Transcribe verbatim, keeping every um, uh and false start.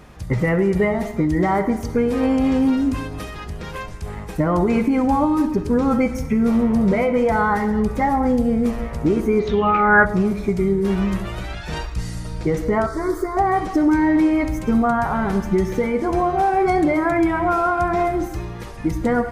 The very best in life is free. So if you want to prove it's true, maybe I'm telling you, this is what you should do. Just help yourself to my lips, to my arms, just say the word and they're yours. Just help